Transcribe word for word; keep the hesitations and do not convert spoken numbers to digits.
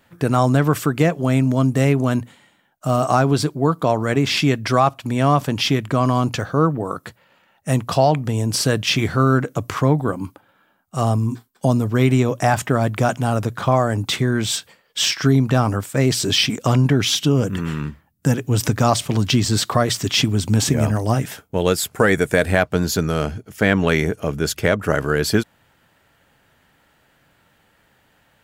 And I'll never forget, Wayne, one day when uh, I was at work already, she had dropped me off and she had gone on to her work and called me and said she heard a program um, on the radio after I'd gotten out of the car, and tears streamed down her face as she understood mm. that it was the gospel of Jesus Christ that she was missing yeah. in her life. Well, let's pray that that happens in the family of this cab driver as his